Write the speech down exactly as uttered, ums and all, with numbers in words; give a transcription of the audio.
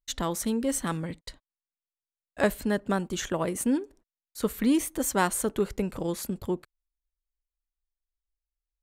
Stauseen gesammelt. Öffnet man die Schleusen, so fließt das Wasser durch den großen Druck.